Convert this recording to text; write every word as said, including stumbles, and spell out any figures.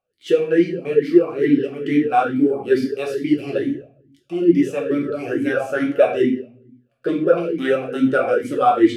Chennai under I limited नारीको एसपीलाई तीन दिसंबर दो हजार सात का दिन कंपनी नियम अंतर्गत समावेश